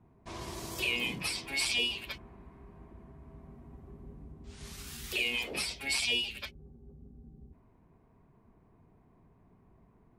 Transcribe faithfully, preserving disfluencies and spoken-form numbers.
Units received. Units received.